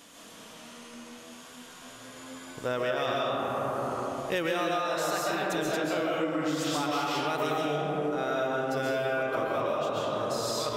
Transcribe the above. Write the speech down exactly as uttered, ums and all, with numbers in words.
There we are. Here we are at the second attempt at Eau Rouge slash Radical.